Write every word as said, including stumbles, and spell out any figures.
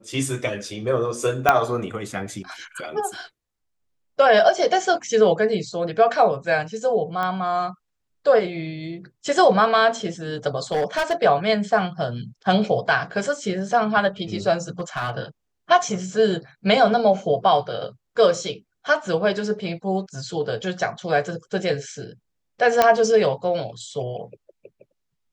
其实感情没有那么深到说你会相信这样子。对，而且但是其实我跟你说，你不要看我这样，其实我妈妈对于，其实我妈妈其实怎么说，她是表面上很很火大，可是其实上她的脾气嗯算是不差的。她其实是没有那么火爆的个性，她只会就是平铺直述的就讲出来这这件事，但是她就是有跟我说，